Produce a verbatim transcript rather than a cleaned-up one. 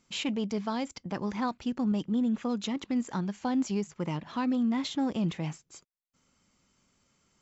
should be devised that will help people make meaningful judgments on the fund's use without harming national interests.